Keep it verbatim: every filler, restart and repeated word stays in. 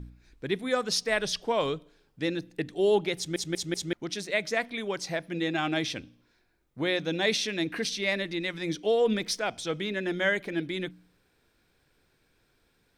But if we are the status quo, then it, it all gets mixed, mixed, mixed, mixed, which is exactly what's happened in our nation, where the nation and Christianity and everything's all mixed up. So being an American and being a